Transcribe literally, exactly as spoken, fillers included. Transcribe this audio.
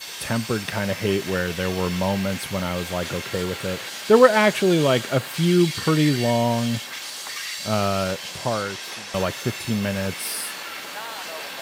tempered kind of hate where there were moments when I was like okay with it. There were actually like a few pretty long uh, parts, you know, like fifteen minutes,